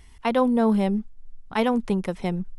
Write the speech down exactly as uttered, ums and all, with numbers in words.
I don't know him. I don't think of him.